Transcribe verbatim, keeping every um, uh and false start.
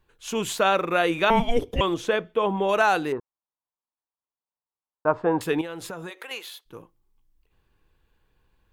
sus arraigados conceptos morales, las enseñanzas de Cristo.